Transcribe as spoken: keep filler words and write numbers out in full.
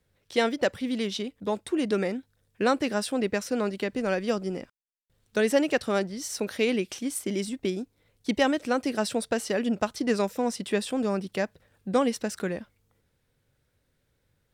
qui invite à privilégier, dans tous les domaines, l'intégration des personnes handicapées dans la vie ordinaire. Dans les années quatre-vingt-dix, sont créés les C L I S et les U P I, qui permettent l'intégration spatiale d'une partie des enfants en situation de handicap dans l'espace scolaire.